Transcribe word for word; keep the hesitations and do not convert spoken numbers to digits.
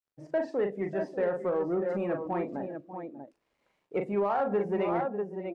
especially if you're just there for a routine appointment. If you are visiting